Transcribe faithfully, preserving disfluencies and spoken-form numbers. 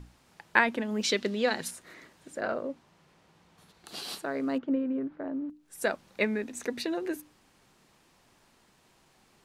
I can only ship in the U S. So, sorry my Canadian friends. So, in the description of this